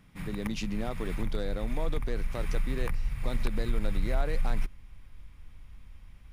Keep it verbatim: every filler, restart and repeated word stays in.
degli amici di Napoli, appunto, era un modo per far capire quanto è bello navigare anche